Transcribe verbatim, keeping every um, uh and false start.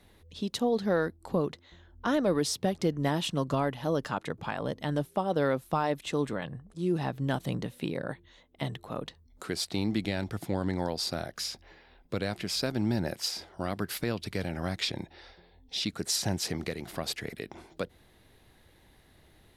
He told her, quote, "I'm a respected National Guard helicopter pilot and the father of five children. You have nothing to fear," end quote. Christine began performing oral sex, but after seven minutes, Robert failed to get an erection. She could sense him getting frustrated, but